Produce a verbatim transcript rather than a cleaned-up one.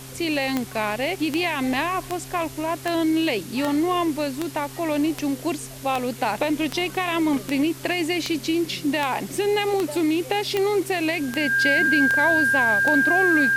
în care chiria mea a fost calculată în lei. Eu nu am văzut acolo niciun curs valutar. Pentru cei care am împlinit treizeci și cinci de ani. Sunt nemulțumită și nu înțeleg de ce, din cauza controlului